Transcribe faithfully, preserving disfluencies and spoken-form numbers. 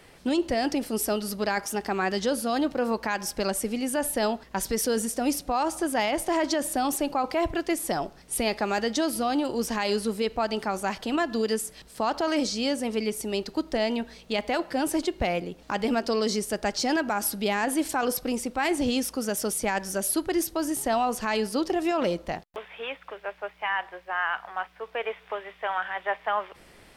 No entanto, em função dos buracos na camada de ozônio provocados pela civilização, as pessoas estão expostas a esta radiação sem qualquer proteção. Sem a camada de ozônio, os raios U V podem causar queimaduras, fotoalergias, envelhecimento cutâneo e até o câncer de pele. A dermatologista Tatiana Basso Biasi fala os principais riscos associados à superexposição aos raios ultravioleta. Os riscos associados a uma superexposição à radiação